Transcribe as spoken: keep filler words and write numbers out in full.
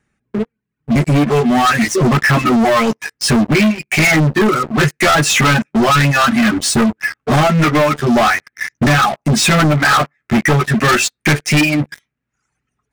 the evil one, he's overcome the world. So we can do it with God's strength, relying on him. So on the road to life. Now, in Sermon on the Mount, we go to verse fifteen.